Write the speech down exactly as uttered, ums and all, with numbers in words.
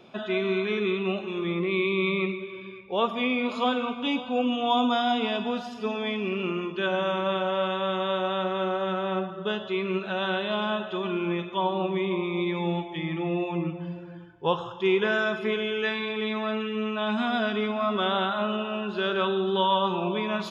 للمؤمنين وفي خلقكم وما يبث من دابة آيات لقوم يوقنون واختلاف الليل والنهار وما أنزل الله من